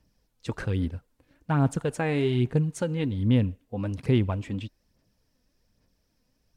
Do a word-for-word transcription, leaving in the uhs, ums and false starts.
就可以了。那这个在跟正念里面，我们可以完全去